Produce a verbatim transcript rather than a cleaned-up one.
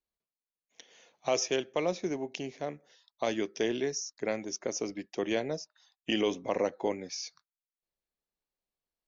Hacia el Palacio de Buckingham hay hoteles, grandes casas victorianas y los barracones.